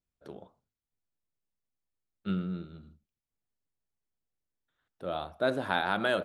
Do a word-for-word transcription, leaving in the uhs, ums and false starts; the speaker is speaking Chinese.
多。嗯嗯嗯，对啊，但是还还蛮有